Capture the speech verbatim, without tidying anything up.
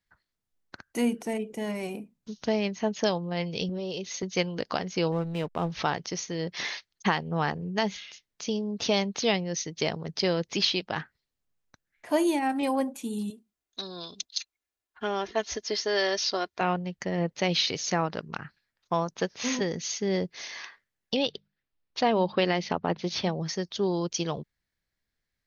对对对，对，上次我们因为时间的关系，我们没有办法就是谈完。那今天既然有时间，我们就继续吧。可以啊，没有问题。嗯，呃，上次就是说到那个在学校的嘛，哦，这嗯次是因为在我回来小巴之前，我是住吉隆，